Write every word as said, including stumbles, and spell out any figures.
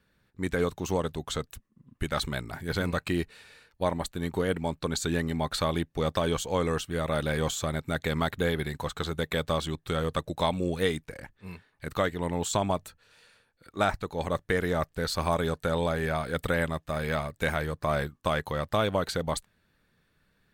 miten jotkut suoritukset pitäisi mennä. Ja sen mm. takia varmasti niin kuin Edmontonissa jengi maksaa lippuja, tai jos Oilers vierailee jossain, että näkee McDavidin, koska se tekee taas juttuja, joita kukaan muu ei tee. Mm. Että kaikilla on ollut samat lähtökohdat periaatteessa harjoitella ja, ja treenata ja tehdä jotain taikoja, tai vaikka Sebastian